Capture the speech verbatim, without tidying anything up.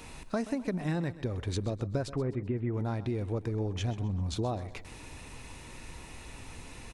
I think an anecdote is about the best way to give you an idea of what the old gentleman was like.